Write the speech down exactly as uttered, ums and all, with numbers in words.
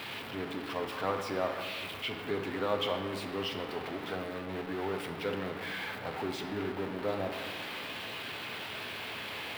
prije tih kvalifikacija, čak pet igrača, a nisu došli na to okupljanje, nije bio U E F-in termin, a koji su bili godinu dana